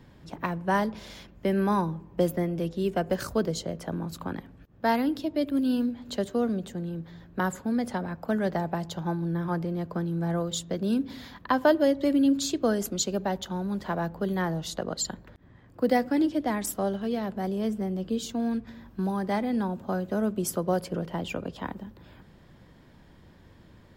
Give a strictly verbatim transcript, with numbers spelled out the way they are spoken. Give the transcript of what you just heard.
که اول به ما، به زندگی و به خودش اعتماد کنه. برای اینکه بدونیم چطور میتونیم مفهوم توکل رو در بچه هامون نهادینه کنیم و رشد بدیم، اول باید ببینیم چی باعث میشه که بچه هامون توکل نداشته باشن. کودکانی که در سالهای اولیه زندگیشون مادر ناپایدار و بی‌ثباتی رو تجربه کردن،